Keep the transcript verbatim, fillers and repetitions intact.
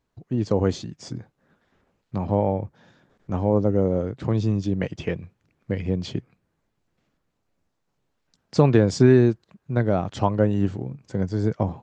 一周会洗一次，然后然后那个婚庆机每天每天清。重点是那个、啊、床跟衣服，整个就是哦，